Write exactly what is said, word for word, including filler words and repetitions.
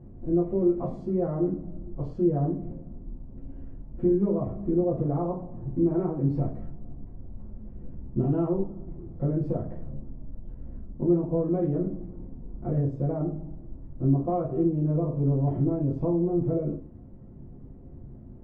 نقول الصيام الصيام في اللغة في لغة العرب معناه الإمساك، معناه الإمساك. ومن قول مريم عليه السلام لما قالت إني نذرت للرحمن صوما فلن